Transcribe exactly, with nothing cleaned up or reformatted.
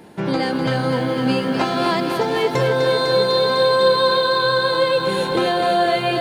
làm lòng bình an.